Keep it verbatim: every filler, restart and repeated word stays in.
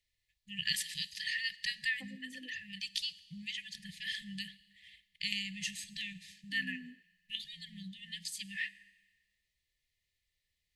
وللأسف أكتر حاجة بتوجع إن الناس اللي حواليكي مش بتتفهم ده، آه بيشوفوه ضعف دلع، رغم إن الموضوع نفسي بحت.